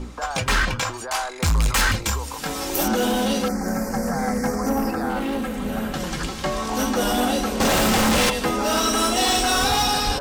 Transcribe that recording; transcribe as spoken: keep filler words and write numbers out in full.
Cultural, económico, comercial.